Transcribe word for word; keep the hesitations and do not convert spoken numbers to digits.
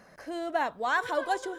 คือแบบว่าเขาก็ช่วย